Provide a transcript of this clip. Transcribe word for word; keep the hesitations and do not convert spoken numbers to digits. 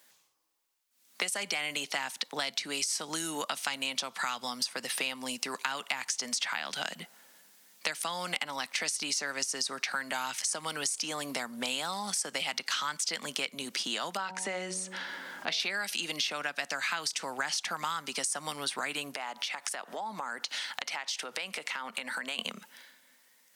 This identity theft led to a slew of financial problems for the family throughout Axton's childhood. Their phone and electricity services were turned off. Someone was stealing their mail, so they had to constantly get new P O boxes. A sheriff even showed up at their house to arrest her mom because someone was writing bad checks at Walmart attached to a bank account in her name.